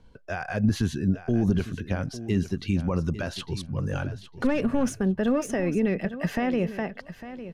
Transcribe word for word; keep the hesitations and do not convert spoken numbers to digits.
uh, and this is in all the different accounts, is that he's one of the best horsemen on the island. Great horseman, but also, you know, a, a fairly effective.